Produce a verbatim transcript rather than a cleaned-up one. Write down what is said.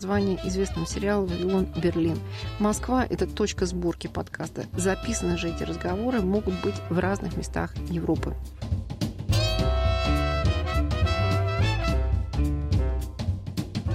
Название известного сериала «Вавилон Берлин». Москва – это точка сборки подкаста. Записаны же эти разговоры могут быть в разных местах Европы.